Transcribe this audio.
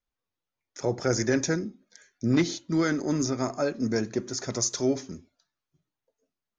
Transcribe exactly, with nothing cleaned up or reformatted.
Frau Präsidentin! Nicht nur in unserer alten Welt gibt es Katastrophen.